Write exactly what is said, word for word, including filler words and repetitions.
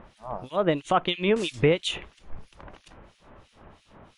Oh. Well then, fucking mute me, bitch.